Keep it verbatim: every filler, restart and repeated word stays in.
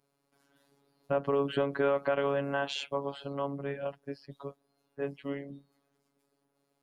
La producción quedó a cargo de Nash bajo su nombre artístico The Dream.